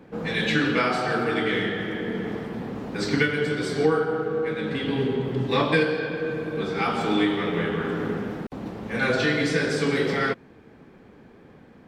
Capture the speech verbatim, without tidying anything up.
and a true ambassador for the game. His commitment to the sport and the people who loved it was absolutely unwavering. And as Jamie said so many times,